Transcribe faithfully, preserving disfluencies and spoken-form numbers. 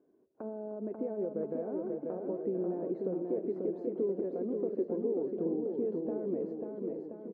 Με τι άλλο βέβαια, από την ιστορική επίσκεψη του Βρετανού Πρωθυπουργού, του Keir Starmer,